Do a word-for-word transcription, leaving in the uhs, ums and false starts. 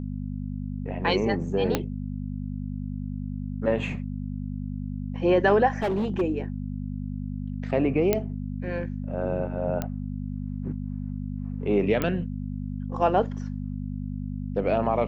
يعني ايه عايزة ازاي؟ تاني؟ ماشي. هي دولة خليجية. خليجية. مم. آه... ايه، اليمن؟ غلط. طب انا معرفش.